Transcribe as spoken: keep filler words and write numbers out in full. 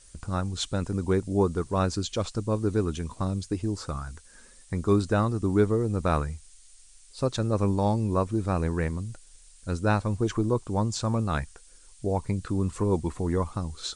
The time was spent in the great wood that rises just above the village and climbs the hillside, and goes down to the river in the valley. Such another long, lovely valley, Raymond, as that on which we looked one summer night, walking to and fro before your house.